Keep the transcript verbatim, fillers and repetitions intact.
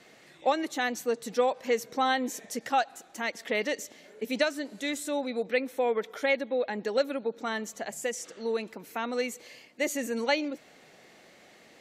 On the Chancellor to drop his plans to cut tax credits. If he doesn't do so, we will bring forward credible and deliverable plans to assist low-income families. This is in line with